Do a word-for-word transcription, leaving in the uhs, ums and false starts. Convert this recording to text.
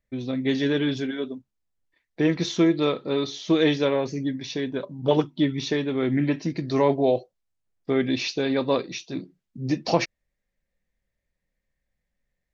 O yüzden geceleri üzülüyordum. Benimki suydu. e, su ejderhası gibi bir şeydi. Balık gibi bir şeydi böyle. Milletinki Drago. Böyle işte ya da işte di- taş